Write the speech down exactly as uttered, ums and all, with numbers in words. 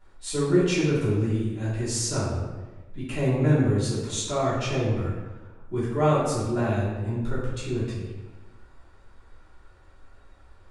Sir Richard of the Lee and his son became members of the Star Chamber with grants of land in perpetuity.